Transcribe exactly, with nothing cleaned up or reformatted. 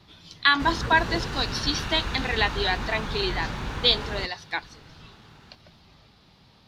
Ambas partes coexisten en relativa tranquilidad dentro de las cárceles.